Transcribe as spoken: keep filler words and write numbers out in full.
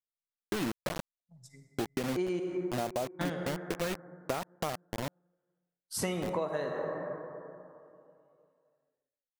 Porque não e... na base uhum. vai dar. Sim, correto.